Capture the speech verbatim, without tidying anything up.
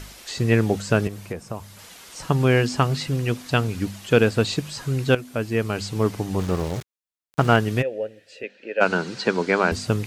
신일 목사님께서 사무엘상 십육 장 육 절에서 십삼 절까지의 말씀을 본문으로 하나님의 원칙이라는 제목의 말씀